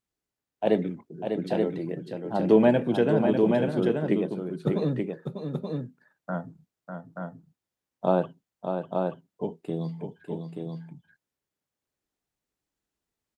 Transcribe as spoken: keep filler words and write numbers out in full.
अरे बिल्कुल, अरे चलो ठीक है, चलो हाँ, दो मैंने पूछा था ना, दो मैंने पूछा था ना, ठीक है, ठीक है, ठीक है। हाँ, हाँ, हाँ। और और और ओके, ओके, ओके, ओके।